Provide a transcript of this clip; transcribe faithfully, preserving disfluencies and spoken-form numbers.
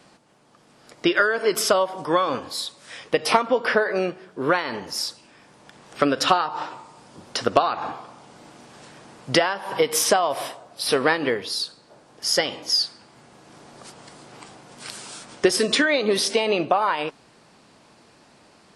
The earth itself groans. The temple curtain rends from the top to the bottom. Death itself surrenders the saints. The centurion who's standing by